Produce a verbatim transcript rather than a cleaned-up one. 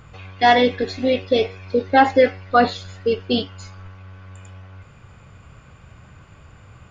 Daley contributed to President Bush's defeat.